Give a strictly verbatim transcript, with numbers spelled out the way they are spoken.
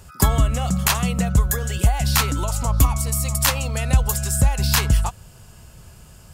Growing up, I ain't never really had shit. Lost my pops at sixteen, man, that was the saddest shit. I